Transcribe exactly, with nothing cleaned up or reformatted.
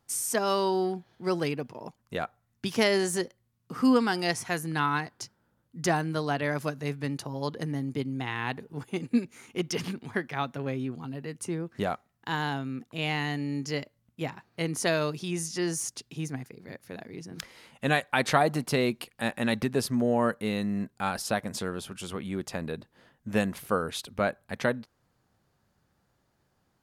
so relatable. Yeah. Because who among us has not done the letter of what they've been told and then been mad when it didn't work out the way you wanted it to? Yeah. Um, and yeah. And so he's just, he's my favorite for that reason. And I, I tried to take, and I did this more in uh, second service, which is what you attended, than first, but I tried to